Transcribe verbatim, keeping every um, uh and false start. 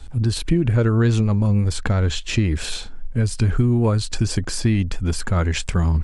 A dispute had arisen among the Scottish chiefs as to who was to succeed to the Scottish throne.